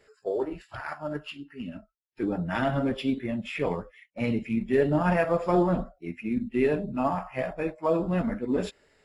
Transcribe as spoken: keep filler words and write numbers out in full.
forty-five hundred G P M through a nine hundred G P M chiller. And if you did not have a flow limiter, if you did not have a flow limiter, listen,